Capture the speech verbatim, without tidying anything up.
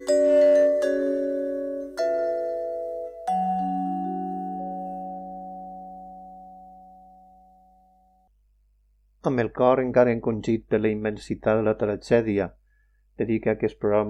Amb el cor encara encongit per la immensitat de la tragèdia, dedica aquest programa